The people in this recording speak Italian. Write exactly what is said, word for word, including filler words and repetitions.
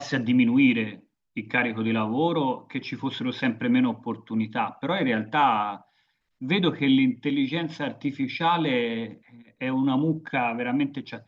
a diminuire il carico di lavoro, che ci fossero sempre meno opportunità, però in realtà vedo che l'intelligenza artificiale è una mucca veramente... Cioè,